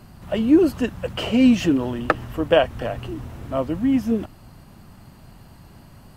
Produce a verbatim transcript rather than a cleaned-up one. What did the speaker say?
I used it occasionally for backpacking. Now the reason